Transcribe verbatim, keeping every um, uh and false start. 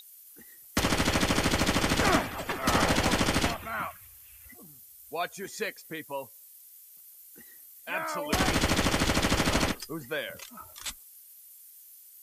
Watch your six, people. Absolutely. Who's there?